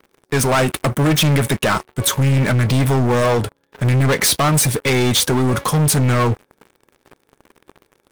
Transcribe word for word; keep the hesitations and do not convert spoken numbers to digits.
is like a bridging of the gap between a medieval world and a new expansive age that we would come to know